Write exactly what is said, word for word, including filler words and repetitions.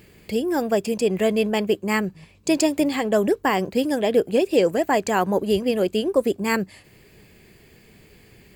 Thúy Ngân vào chương trình Running Man Việt Nam. Trên trang tin hàng đầu nước bạn, Thúy Ngân đã được giới thiệu với vai trò một diễn viên nổi tiếng của Việt Nam.